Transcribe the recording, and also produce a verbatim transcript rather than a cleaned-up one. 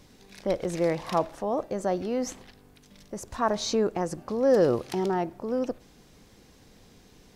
that is very helpful is I use this pot of choux as glue, and I glue the